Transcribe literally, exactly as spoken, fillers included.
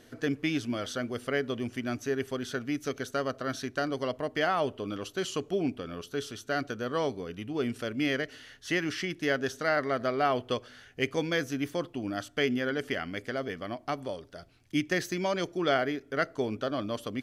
Tempismo e al sangue freddo di un finanziere fuori servizio che stava transitando con la propria auto nello stesso punto e nello stesso istante del rogo e di due infermiere, si è riusciti ad estrarla dall'auto e con mezzi di fortuna a spegnere le fiamme che l'avevano avvolta. I testimoni oculari raccontano al nostro